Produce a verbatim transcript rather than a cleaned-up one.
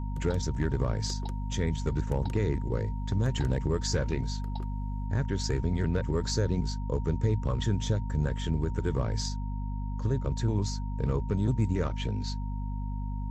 Dress up your device. Change the default gateway to match your network settings. After saving your network settings, open PayPunch and check connection with the device. Click on Tools, then open U B D Options.